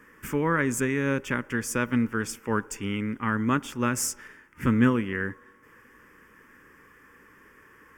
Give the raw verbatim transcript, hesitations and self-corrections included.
four, Isaiah chapter seven, verse fourteen, are much less familiar.